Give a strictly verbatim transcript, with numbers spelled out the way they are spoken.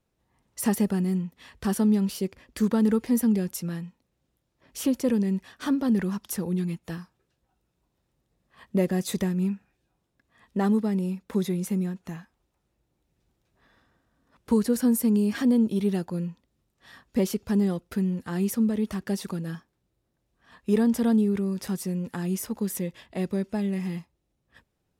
사세반은 다섯 명씩 두 반으로 편성되었지만 실제로는 한 반으로 합쳐 운영했다. 내가 주담임, 나무반이 보조인 셈이었다. 보조 선생이 하는 일이라곤 배식판을 엎은 아이 손발을 닦아주거나 이런저런 이유로 젖은 아이 속옷을 애벌 빨래해